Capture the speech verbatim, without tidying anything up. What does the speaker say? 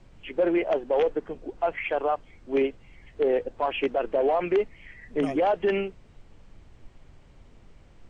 جبروي از باور دكن كو اف شر و باشي بردوام بي يادن